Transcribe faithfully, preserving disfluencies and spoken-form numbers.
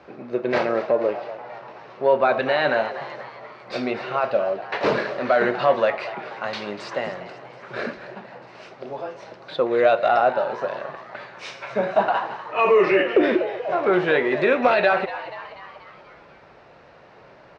the Banana Republic. Well, by banana, I mean hot dog. And by republic, I mean stand. What? So we're at the hot dog stand. Abu Shiggy. Abu Shiggy. Dude, my documentary.